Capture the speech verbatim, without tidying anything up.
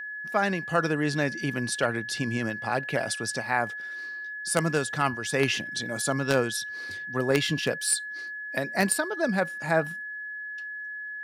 finding part of the reason I even started Team Human podcast was to have some of those conversations, you know, some of those relationships, and and some of them have have